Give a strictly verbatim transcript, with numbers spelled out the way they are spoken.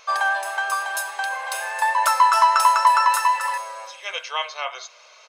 So you hear the drums have this